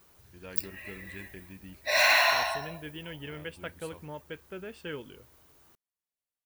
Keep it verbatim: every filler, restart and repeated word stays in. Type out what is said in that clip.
Bir daha görüp görmeyeceğin belli değil. Ya senin dediğin o yirmi beş dakikalık muhabbette de şey oluyor.